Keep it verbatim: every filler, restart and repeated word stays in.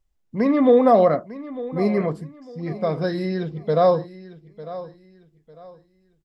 Mínimo una hora, Mínimo una hora. mínimo si, Mínimo si una estás hora. ahí Si estás desesperado. ahí desesperado.